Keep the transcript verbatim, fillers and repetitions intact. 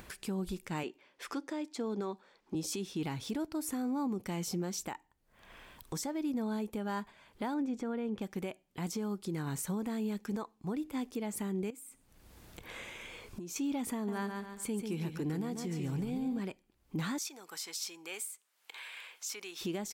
府協議会副会長の西平博人さんをお迎えしました。おしゃべりのお相手はラウンジ常連客でラジオ沖縄相談役の森田明さんです。西平さんはせんきゅうひゃくななじゅうよねん生まれ、那覇市のご出身です。首里東